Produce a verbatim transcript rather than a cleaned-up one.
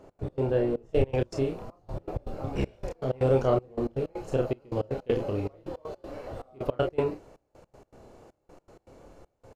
இந்த இசை நிகழ்ச்சி அனைவரும் கலந்து கொண்டு சிறப்பிக்குமாறு கேட்டுக்கொள்கிறேன். இப்படத்தின்